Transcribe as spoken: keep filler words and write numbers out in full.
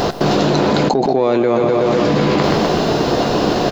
Ку-ку, алло.